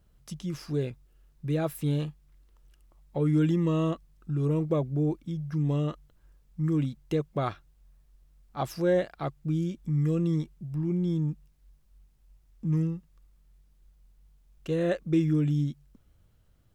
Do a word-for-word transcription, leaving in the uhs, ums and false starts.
Tikifue beafin, oyolima, lorangbagbo, ijuma, nyoritekpa, afue, akpi, inyoni, bluninu, ke beyoli